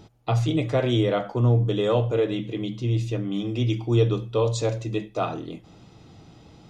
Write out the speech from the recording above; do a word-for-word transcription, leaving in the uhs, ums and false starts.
A fine carriera conobbe le opere dei primitivi fiamminghi di cui adottò certi dettagli.